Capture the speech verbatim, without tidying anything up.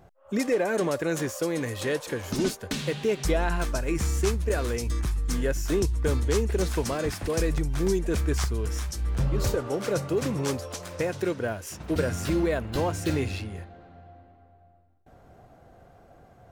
Liderar uma transição energética justa é ter garra para ir sempre além e, assim, também transformar a história de muitas pessoas. Isso é bom para todo mundo. Petrobras. O Brasil é a nossa energia.